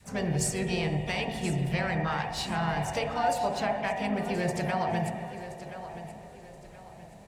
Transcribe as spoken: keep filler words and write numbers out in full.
Congressman Masugi, and thank you very much. Uh, stay close. We'll check back in with you as developments